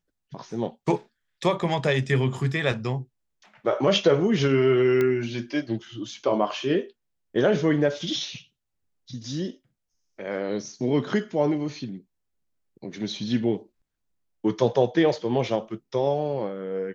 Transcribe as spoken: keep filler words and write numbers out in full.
forcément. Toi, toi comment tu as été recruté là-dedans? Bah, moi, je t'avoue, je, j'étais donc au supermarché et là, je vois une affiche qui dit euh, on recrute pour un nouveau film. Donc, je me suis dit, bon, autant tenter. En ce moment, j'ai un peu de temps. Euh,